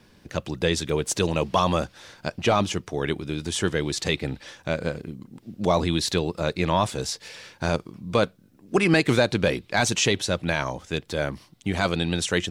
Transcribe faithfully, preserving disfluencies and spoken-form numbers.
A couple of days ago, it's still an Obama uh, jobs report. It, the, the survey was taken uh, while he was still uh, in office. Uh, but what do you make of that debate as it shapes up now, that um, you have an administration